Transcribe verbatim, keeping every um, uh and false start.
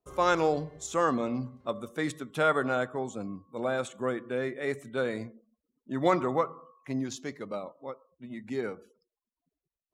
Final sermon of the Feast of Tabernacles and the last great day, eighth day. You wonder, what can you speak about? What do you give?